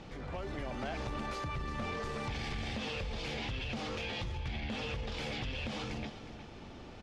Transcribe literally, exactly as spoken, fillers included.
You can quote me on that.